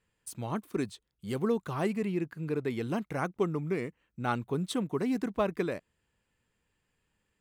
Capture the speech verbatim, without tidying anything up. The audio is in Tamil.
ஸ்மார்ட் ஃபிரிட்ஜ் எவ்ளோ காய்கறி இருக்குங்கறத எல்லாம் ட்ராக் பண்ணும்னு நான் கொஞ்சம் கூட எதிர்பார்க்கல.